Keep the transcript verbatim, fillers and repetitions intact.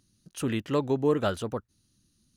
चुलींतलो गोबोर घालचो पडटा.